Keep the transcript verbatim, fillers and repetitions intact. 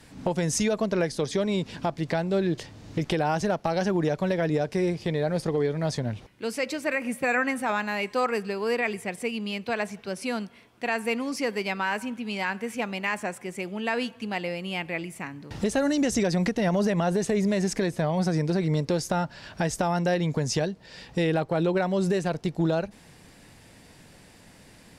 ofensiva contra la extorsión y aplicando el, el que la hace la paga seguridad con legalidad que genera nuestro gobierno nacional. Los hechos se registraron en Sabana de Torres luego de realizar seguimiento a la situación tras denuncias de llamadas intimidantes y amenazas que según la víctima le venían realizando. Esta era una investigación que teníamos de más de seis meses que le estábamos haciendo seguimiento a esta, a esta banda delincuencial, eh, la cual logramos desarticular